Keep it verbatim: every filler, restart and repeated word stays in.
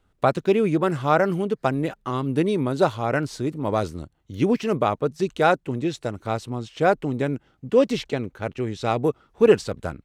پتہٕ کٔرِو یمن ہارن ہُنٛد پنٛنہِ آمدنی منٛزٕ ہارن سۭتۍ موازنہٕ، یہِ وُچھنہٕ باپتھ زِ کیٚا تُہنٛدِس تنخواہس منٛز چھا تُہنٛدٮ۪ن دۄہدِش کٮ۪ن خرچو حسابہٕ ہُرٮ۪ر سپدان۔